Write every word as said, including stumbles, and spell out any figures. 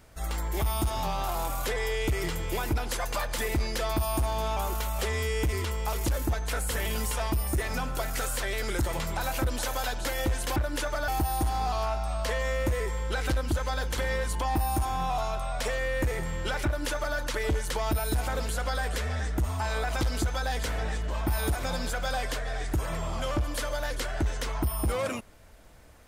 Oh, hey, one down chop a ding dong. Hey, I'll tell but the same song. Yeah, no but the same. Look up, I let them shabba like baseball, them shabba like. Hey, let them shabba like baseball. Hey, let them shabba like baseball. I let them shabba like. I let them shabba like. I let them shabba like. No them shabba like. No them.